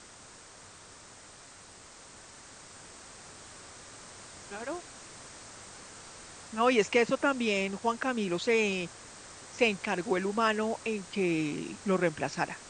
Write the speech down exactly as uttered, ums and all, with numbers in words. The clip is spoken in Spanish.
Claro. No, y es que eso también Juan Camilo se, se encargó el humano en que lo reemplazara.